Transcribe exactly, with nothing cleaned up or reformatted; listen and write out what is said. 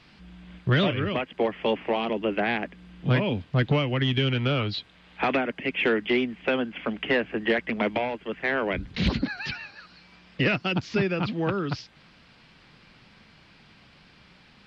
Really? Much, really? much more full throttle than that. Whoa. Like, like what? What are you doing in those? How about a picture of Gene Simmons from Kiss injecting my balls with heroin? Yeah, I'd say that's worse.